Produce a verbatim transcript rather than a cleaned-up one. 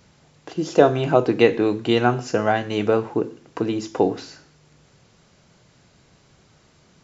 please tell me how to get to Geylang Serai Neighbourhood Police Post